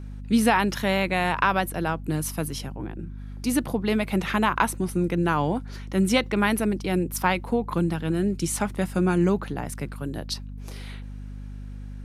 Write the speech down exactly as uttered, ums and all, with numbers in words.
Visa-Anträge, Arbeitserlaubnis, Versicherungen. Diese Probleme kennt Hanna Asmussen genau, denn sie hat gemeinsam mit ihren zwei Co-Gründerinnen die Softwarefirma Localize gegründet.